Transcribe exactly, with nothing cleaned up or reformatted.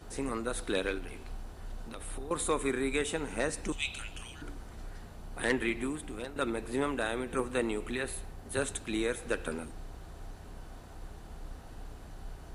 on the scleral ring. The force of irrigation has to be controlled and reduced when the maximum diameter of the nucleus just clears the tunnel.